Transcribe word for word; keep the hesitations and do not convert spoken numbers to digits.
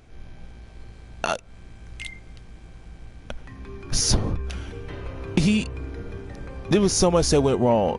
Uh, so he, there was so much that went wrong.